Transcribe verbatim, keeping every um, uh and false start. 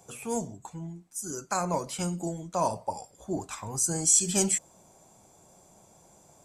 孙悟空自大闹天宫到保护唐僧西天去，